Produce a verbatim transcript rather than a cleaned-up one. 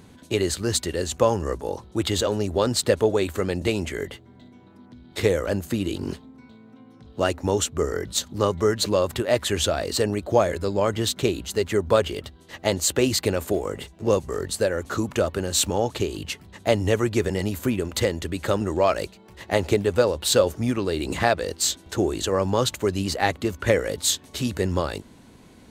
It is listed as vulnerable, which is only one step away from endangered. Care and feeding. Like most birds, lovebirds love to exercise and require the largest cage that your budget and space can afford. Lovebirds that are cooped up in a small cage and never given any freedom tend to become neurotic and can develop self-mutilating habits. Toys are a must for these active parrots. Keep in mind,